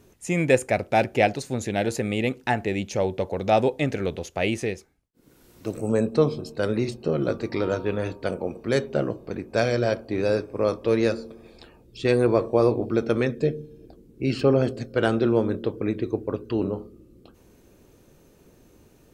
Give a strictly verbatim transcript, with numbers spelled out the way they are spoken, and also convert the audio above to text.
sin descartar que altos funcionarios se miren ante dicho auto acordado entre los dos países. Documentos están listos, las declaraciones están completas, los peritajes, las actividades probatorias se han evacuado completamente y solo se está esperando el momento político oportuno